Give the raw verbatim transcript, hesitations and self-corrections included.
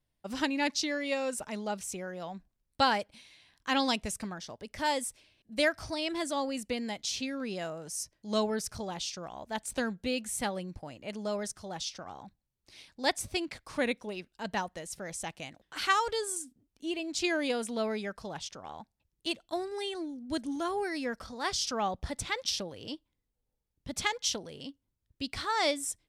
love Honey Nut Cheerios. I love cereal. But I don't like this commercial because their claim has always been that Cheerios lowers cholesterol. That's their big selling point. It lowers cholesterol. Let's think critically about this for a second. How does eating Cheerios lower your cholesterol? It only would lower your cholesterol potentially, potentially, because